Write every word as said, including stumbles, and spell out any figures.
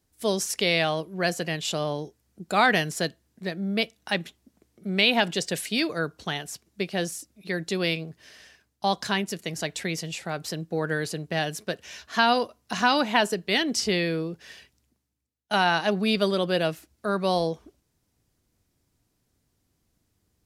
full-scale residential gardens that, that may, I may have just a few herb plants because you're doing all kinds of things like trees and shrubs and borders and beds. But how how has it been to uh, weave a little bit of herbal